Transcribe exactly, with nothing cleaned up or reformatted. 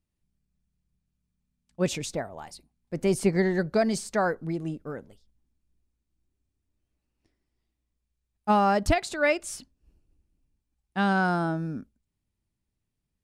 which are sterilizing. But they say they're going to start really early. Uh, texture rates. Um,